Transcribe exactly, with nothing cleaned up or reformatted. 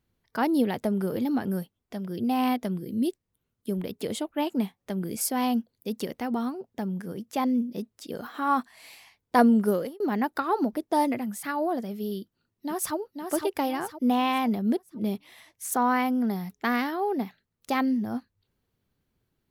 Có nhiều loại tầm gửi lắm mọi người. Tầm gửi na, tầm gửi mít dùng để chữa sốt rét nè, tầm gửi xoang để chữa táo bón, tầm gửi chanh để chữa ho. Tầm gửi mà nó có một cái tên ở đằng sau là tại vì nó sống nó với sống, cái cây đó. Sống, na nè, mít nè, xoang nè, táo nè, chanh nữa.